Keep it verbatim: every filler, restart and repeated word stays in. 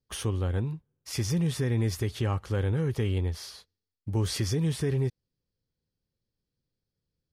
Yoksulların sizin üzerinizdeki haklarını ödeyiniz. Bu sizin üzeriniz